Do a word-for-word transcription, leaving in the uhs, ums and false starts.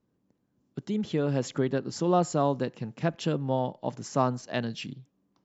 a team here has created a solar cell that can capture more of the sun's energy